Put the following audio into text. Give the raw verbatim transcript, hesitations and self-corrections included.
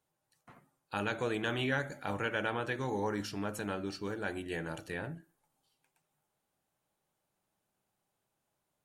Halako dinamikak aurrera eramateko gogorik sumatzen al duzue langileen artean?